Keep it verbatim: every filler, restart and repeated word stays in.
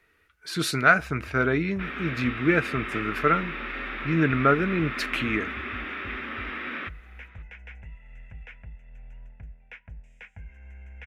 S usenɛet n tarrayin i d-yewwi ad tent-ḍefren yinelmaden imttekkiyen.